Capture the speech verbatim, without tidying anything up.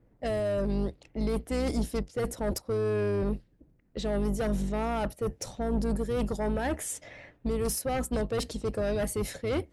Euh, l'été, il fait peut-être entre, j'ai envie de dire vingt à peut-être trente degrés grand max, mais le soir, ça n'empêche qu'il fait quand même assez frais.